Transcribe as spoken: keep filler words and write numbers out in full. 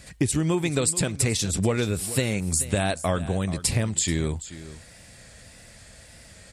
It's removing those temptations. What are the things that are going to tempt you?